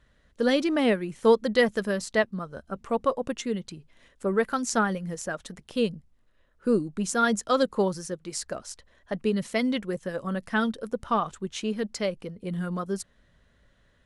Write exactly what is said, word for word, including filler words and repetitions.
The Lady Mary thought the death of her stepmother a proper opportunity for reconciling herself to the king, who, besides other causes of disgust, had been offended with her on account of the part which she had taken in her mother's